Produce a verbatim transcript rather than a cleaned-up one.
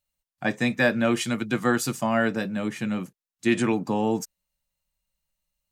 I think that notion of a diversifier, that notion of digital gold,